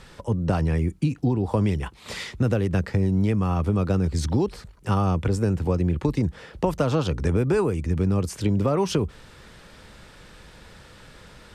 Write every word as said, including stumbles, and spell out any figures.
oddania i uruchomienia. Nadal jednak nie ma wymaganych zgód, a prezydent Władimir Putin powtarza, że gdyby były i gdyby Nord Stream dwa ruszył,